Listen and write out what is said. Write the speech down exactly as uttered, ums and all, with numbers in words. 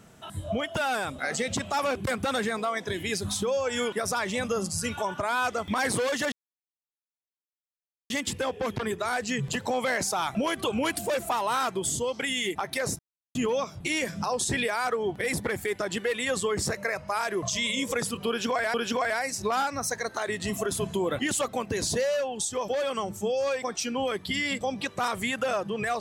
Muita... A gente estava tentando agendar uma entrevista com o senhor e as agendas desencontradas, mas hoje a gente tem a oportunidade de conversar. Muito, muito foi falado sobre a questão do senhor ir auxiliar o ex-prefeito Adir Beliz, hoje secretário de Infraestrutura de Goiás, de Goiás, lá na Secretaria de Infraestrutura. Isso aconteceu? O senhor foi ou não foi? Continua aqui? Como que tá a vida do Nelson